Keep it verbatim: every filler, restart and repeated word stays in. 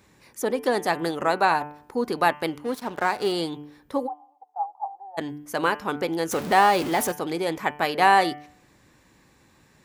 ส่วนที่เกินจากหนึ่งร้อยบาทผู้ถือบัตรเป็นผู้ชำระเองทุกวันที่สิบสองของเดือนสามารถถอนเป็นเงินสดได้และสะสมในเดือนถัดไปได้